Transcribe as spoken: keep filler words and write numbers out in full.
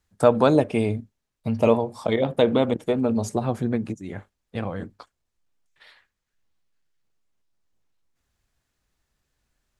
طب بقول لك ايه، انت لو خيرتك بقى بين فيلم المصلحة وفيلم الجزيرة، ايه رأيك؟